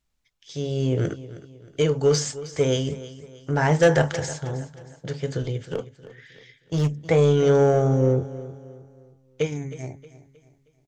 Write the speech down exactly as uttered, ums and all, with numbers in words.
que eu gostei mais da adaptação do que do livro. E tenho. é,